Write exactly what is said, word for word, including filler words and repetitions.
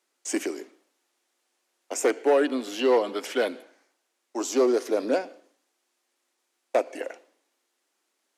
si fillim. Pastaj po i në zgjohen dhe të flenë, kur zgjohet dhe flenë ne, ta tjerë.